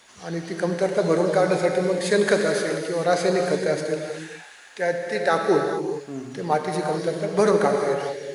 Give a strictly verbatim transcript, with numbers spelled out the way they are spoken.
आणि ती कमतरता भरून काढण्यासाठी मग शेणखत असेल किंवा रासायनिक खतं असतील त्या ती टाकून ते मातीची कमतरता भरून काढता येते.